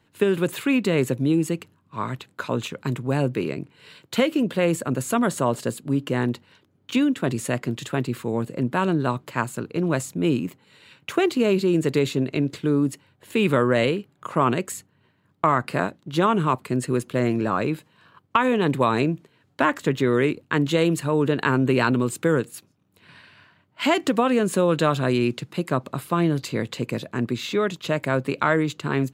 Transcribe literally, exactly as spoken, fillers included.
filled with three days of music, art, culture and well-being, taking place on the summer solstice weekend, June twenty-second to twenty-fourth in Ballinlough Castle in Westmeath. twenty eighteen's edition includes Fever Ray, Chronixx, Arca, John Hopkins, who is playing live, Iron and Wine, Baxter Jury and James Holden and the Animal Spirits. Head to body and soul dot I E to pick up a final tier ticket and be sure to check out the Irish Times